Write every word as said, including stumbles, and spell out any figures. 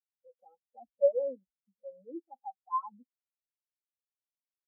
daquela situação, que foi muito afastado.